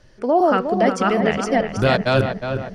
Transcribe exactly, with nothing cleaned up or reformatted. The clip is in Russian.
Плохо, а куда тебе дальше? Да, да, да.